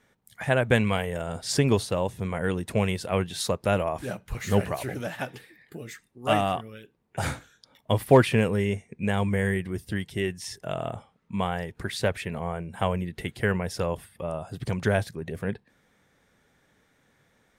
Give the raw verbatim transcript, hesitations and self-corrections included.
Had I been my uh, single self in my early twenties, I would have just slept that off. Yeah, push no right problem. through that. Push right uh, through it. Unfortunately, now married with three kids, uh, my perception on how I need to take care of myself uh, has become drastically different.